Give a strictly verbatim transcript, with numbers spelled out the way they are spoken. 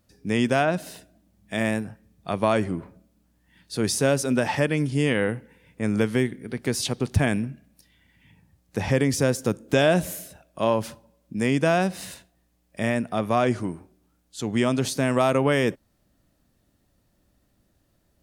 Nadab and Abihu. So it says in the heading here in Leviticus chapter ten, the heading says the death of Nadab and Abihu. So we understand right away